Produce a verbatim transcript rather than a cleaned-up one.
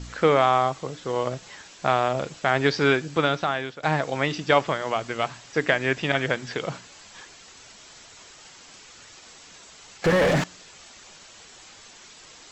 课啊，或者说呃，反正就是不能上来就说，哎，我们一起交朋友吧，对吧？这感觉听上去很扯。对。